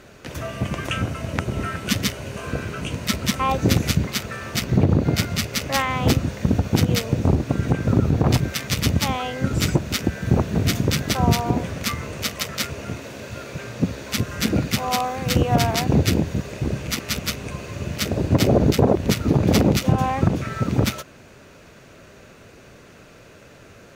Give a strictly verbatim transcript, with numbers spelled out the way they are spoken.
I just prank you. Thanks for for your your